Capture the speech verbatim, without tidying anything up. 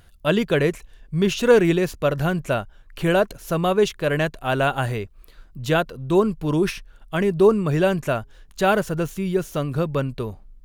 अलीकडेच मिश्र रिले स्पर्धांचा खेळात समावेश करण्यात आला आहे, ज्यात दोन पुरुष आणि दोन महिलांचा चार सदस्यीय संघ बनतो.